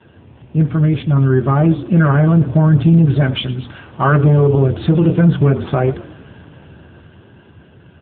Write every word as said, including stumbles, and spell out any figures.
Information on the revised inter-island quarantine exemptions are available at Civil Defense website